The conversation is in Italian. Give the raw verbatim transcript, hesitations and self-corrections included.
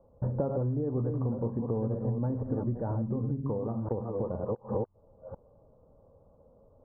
È stato allievo del compositore e maestro di canto Nicola Porporaro.